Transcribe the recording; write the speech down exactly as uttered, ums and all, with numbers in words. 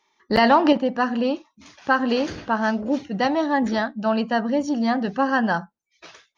La langue était parlée parlée par un groupe d'Amérindiens dans l'État brésilien de Paraná.